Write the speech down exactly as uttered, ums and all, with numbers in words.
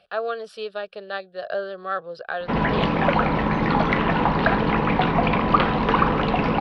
I want to see if I can knock the other marbles out of the game.